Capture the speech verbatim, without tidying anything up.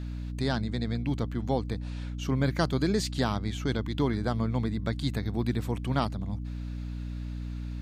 anni viene venduta più volte sul mercato delle schiavi. I suoi rapitori le danno il nome di Bakita, che vuol dire fortunata, ma non